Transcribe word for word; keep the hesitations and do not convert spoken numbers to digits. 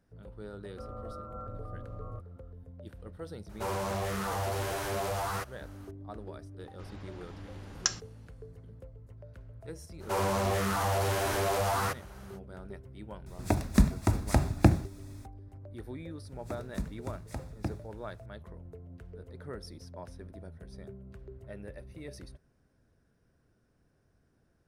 and where there is a person and a friend. If a person is being red, otherwise the L C D will take. Let's see a MobileNet V one running the default light. If we use MobileNet V one in the default light micro, the accuracy is about seventy-five percent and the F P S is